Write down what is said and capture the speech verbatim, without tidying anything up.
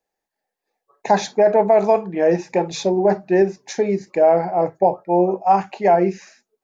Casgliad o farddoniaeth gan sylwedydd, treiddgar ar bobl ac iaith.